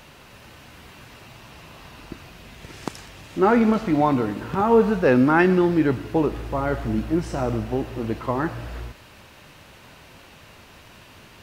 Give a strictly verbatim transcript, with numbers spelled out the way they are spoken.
Now you must be wondering, how is it that a nine millimeter bullet fired from the inside of the car